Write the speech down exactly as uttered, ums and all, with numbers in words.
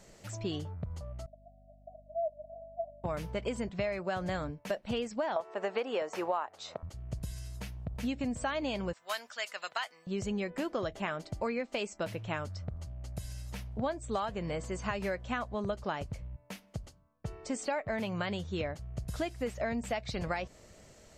X P form that isn't very well known, but pays well for the videos you watch. You can sign in with one click of a button using your Google account or your Facebook account. Once logged in, this is how your account will look like. To start earning money here, click this Earn section right